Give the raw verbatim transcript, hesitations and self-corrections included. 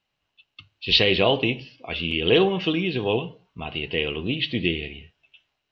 Se sizze altyd: as je je leauwen ferlieze wolle, moatte je teology studearje.